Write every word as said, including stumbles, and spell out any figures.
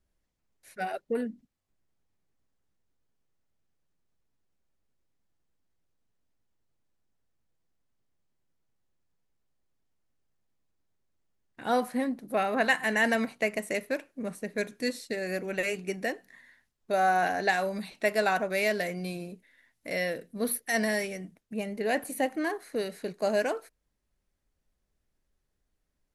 فكل اه فهمت. ف- فلا انا انا محتاجه اسافر، ما سافرتش غير قليل جدا. فلا ومحتاجه العربيه لاني آه، بص انا يعني يعني دلوقتي ساكنه في في القاهره.